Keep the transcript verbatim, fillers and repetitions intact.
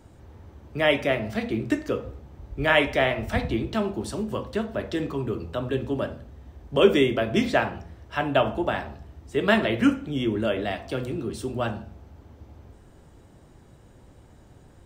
ngày càng phát triển tích cực, ngày càng phát triển trong cuộc sống vật chất và trên con đường tâm linh của mình. Bởi vì bạn biết rằng hành động của bạn sẽ mang lại rất nhiều lợi lạc cho những người xung quanh.